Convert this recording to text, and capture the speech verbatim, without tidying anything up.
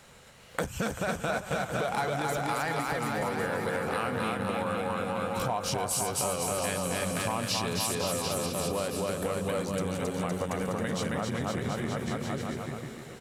But I'm just, I'm, I'm more aware of it. I'm more cautious of and, and conscious of what what what was doing with my fucking information.